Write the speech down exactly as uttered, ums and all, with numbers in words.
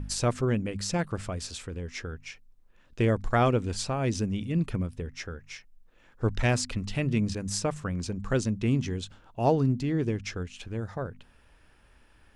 suffer and make sacrifices for their church. They are proud of the size and the income of their church. Her past contendings and sufferings and present dangers all endear their church to their heart.